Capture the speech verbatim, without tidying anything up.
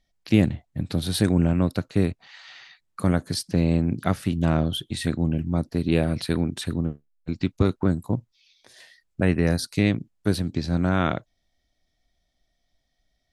tiene. Entonces, según la nota que con la que estén afinados y según el material, según, según el tipo de cuenco, la idea es que pues empiezan a